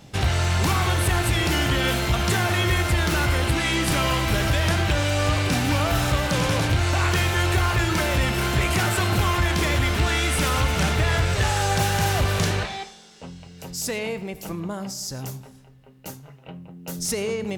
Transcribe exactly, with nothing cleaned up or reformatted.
Save me from myself. Save me